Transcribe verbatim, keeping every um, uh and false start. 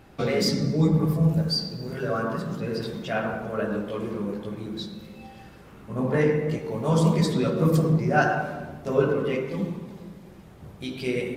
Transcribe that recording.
muy profundas y muy relevantes que ustedes escucharon, como la del doctor Roberto Ríos. Un hombre que conoce y que estudió a profundidad todo el proyecto y que